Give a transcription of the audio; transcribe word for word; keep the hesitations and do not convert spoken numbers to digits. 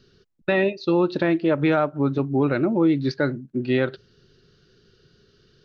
नहीं, सोच रहे हैं कि अभी आप वो जो बोल रहे हैं ना, वही जिसका गियर